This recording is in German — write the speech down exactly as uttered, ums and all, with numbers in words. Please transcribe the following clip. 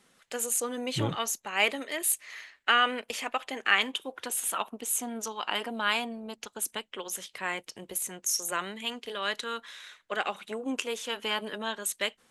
Dass es so 'ne Mischung Ne? aus beidem ist. Ähm, ich habe auch den Eindruck, dass es auch 'n bisschen so allgemein mit Respektlosigkeit 'n bisschen zusammenhängt. Die Leute oder auch Jugendliche werden immer respektloser